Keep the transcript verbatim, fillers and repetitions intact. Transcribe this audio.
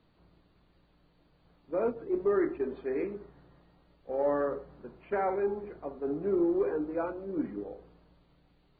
Thus, emergency, or the challenge of the new and the unusual,